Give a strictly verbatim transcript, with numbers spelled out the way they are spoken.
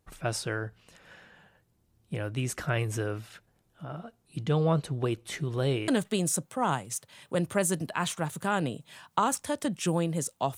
professor. You know, these kinds of, uh, you don't want to wait too late. And have been surprised when President Ashraf Ghani asked her to join his office.